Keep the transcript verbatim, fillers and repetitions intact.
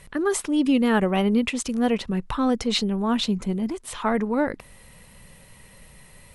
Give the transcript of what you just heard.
I must leave you now to write an interesting letter to my politician in Washington, and it's hard work.